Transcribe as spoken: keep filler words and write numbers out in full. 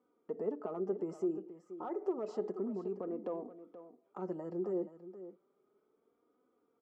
ரெண்டு பேரும் கலந்து பேசி அடுத்த வருஷத்துக்குன்னு முடிவு பண்ணிட்டோம். அதுல இருந்து